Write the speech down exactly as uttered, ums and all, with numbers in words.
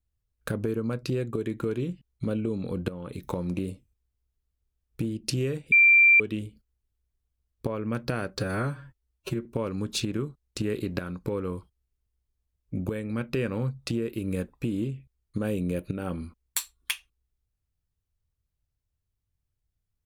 Kabedo ma tye godi godi ma lum odongo i komgi. Pii tye i godi. Pol matar tar ki pol mucidu tye i dan polo. Gweng matino tye i nget pii ma i nget nam.